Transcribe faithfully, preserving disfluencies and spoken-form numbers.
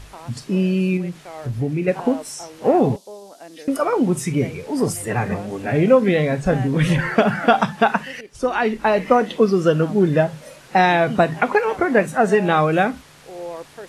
ivumile Kutz. Oh, ngicabanga ukuthi ke uzosizela nokudla. You know mina ngiyathanda ukudla. So I I thought uzoza nokudla. Uh, but akhona ama products aze nawo la.